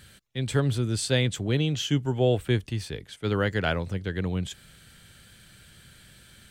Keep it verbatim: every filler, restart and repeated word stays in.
in terms of the Saints winning Super Bowl fifty-six. For the record, I don't think they're going to win.